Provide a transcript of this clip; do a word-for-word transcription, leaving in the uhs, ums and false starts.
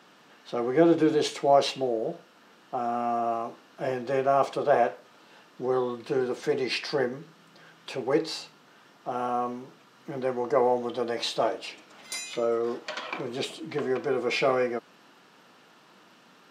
So we're going to do this twice more, uh, and then after that we'll do the finished trim to width, um, and then we'll go on with the next stage. So we'll just give you a bit of a showing of